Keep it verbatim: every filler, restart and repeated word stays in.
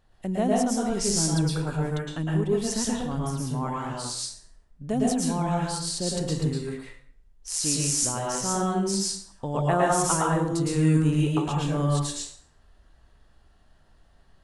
And then, and then some of his sons recovered and would have set upon Sir Marhaus. Then Sir Marhaus said to the Duke, "Cease thy sons, or else I will do the uttermost